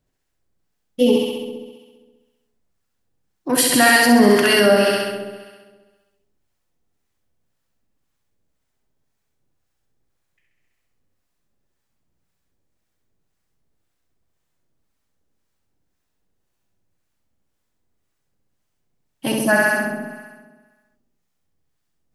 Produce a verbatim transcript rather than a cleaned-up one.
Sí. Uy, claro, es un enredo ahí. Exacto.